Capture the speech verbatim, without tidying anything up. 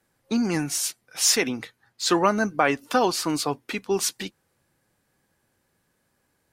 immense setting, surrounded by thousands of people speaking